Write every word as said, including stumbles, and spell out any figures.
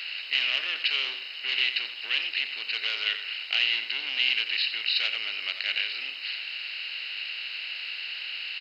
In order to really to bring people together, uh, you do need a dispute settlement mechanism.